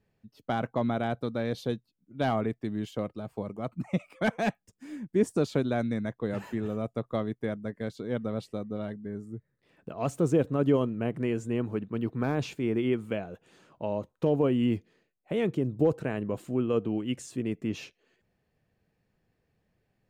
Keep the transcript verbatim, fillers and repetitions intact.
egy pár kamerát oda, és egy reality műsort leforgatnék, mert biztos, hogy lennének olyan pillanatok, amit érdekes, érdemes lenne megnézni. De azt azért nagyon megnézném, hogy mondjuk másfél évvel a tavalyi helyenként botrányba fulladó Xfinity is